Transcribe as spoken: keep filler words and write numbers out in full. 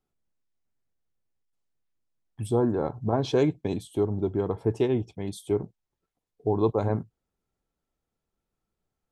Güzel ya. Ben şeye gitmeyi istiyorum bir de bir ara. Fethiye'ye gitmeyi istiyorum. Orada da hem